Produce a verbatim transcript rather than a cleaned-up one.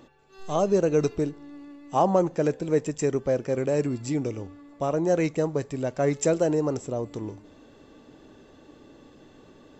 ആ വിറകടുപ്പിൽ ആ മൺകലത്തിൽ വെച്ച ചെറുപയർക്കറിയുടെ ആ രുചിയുണ്ടല്ലോ, പറഞ്ഞറിയിക്കാൻ പറ്റില്ല. കഴിച്ചാൽ തന്നെ മനസ്സിലാവത്തുള്ളൂ.